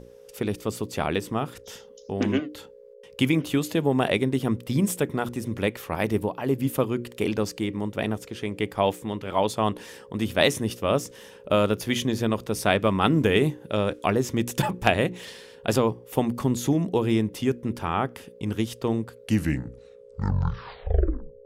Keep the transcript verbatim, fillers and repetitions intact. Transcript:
vielleicht was Soziales macht und mhm. Giving Tuesday, wo man eigentlich am Dienstag nach diesem Black Friday, wo alle wie verrückt Geld ausgeben und Weihnachtsgeschenke kaufen und raushauen und ich weiß nicht was, äh, dazwischen ist ja noch der Cyber Monday, äh, alles mit dabei. Also vom konsumorientierten Tag in Richtung Giving.